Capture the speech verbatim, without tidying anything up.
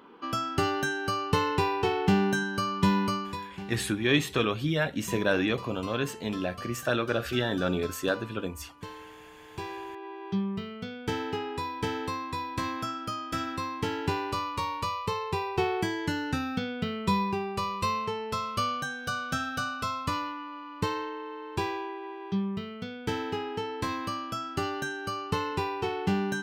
Estudió histología y se graduó con honores en la cristalografía en la Universidad de Florencia.